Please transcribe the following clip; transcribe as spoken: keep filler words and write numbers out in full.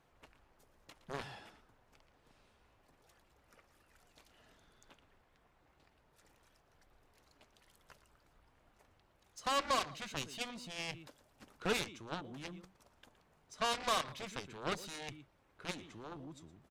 沧浪之水清兮，可以濯吾缨；沧浪之水浊兮，可以濯吾足。